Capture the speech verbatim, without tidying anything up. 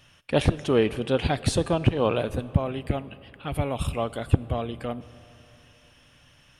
Gellir dweud fod yr hecsagon rheolaidd yn bolygon afalochrog ac yn bolygon